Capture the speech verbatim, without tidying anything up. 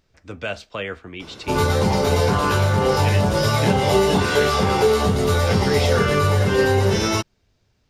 the best player from each team. And it's, it's I'm pretty sure